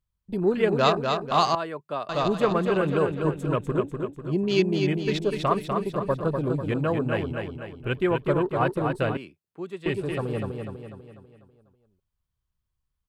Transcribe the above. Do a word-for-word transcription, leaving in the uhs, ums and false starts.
మూల్యంగా ఆ యొక్క పూజ మందిరంలో కూర్చున్నప్పుడు ఇన్ని ఇన్ని నిర్దిష్ట సాంస్కృతిక పద్ధతులు ఎన్నో ఉన్నాయి. ప్రతి ఒక్కరూ ఆచరించాలి పూజ చేసే సమయం.